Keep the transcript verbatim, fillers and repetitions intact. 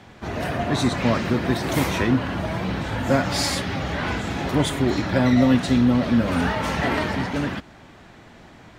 This is quite good, this kitchen. That's cost forty pounds, nineteen ninety-nine.